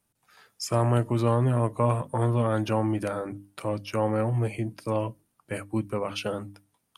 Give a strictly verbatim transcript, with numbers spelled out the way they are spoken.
سرمایه‌گذاران آگاه آن را انجام می‌دهند تا جامعه و محیط را بهبود ببخشند.